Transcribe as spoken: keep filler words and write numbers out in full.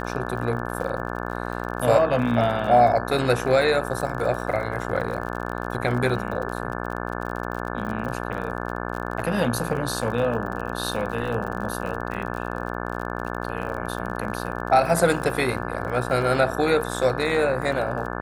شو تقلب ف... ف... اه لما اه عطلنا شوية، فصاحبي أخر علينا شوية فكان برد خالص يعني. المشكلة ده أكيد أنا مسافر من السعودية والسعودية ومصر قد إيه الطيارة مثلا كام ساعة؟ على حسب أنت فين يعني. مثلا أنا أخويا في السعودية هنا أهو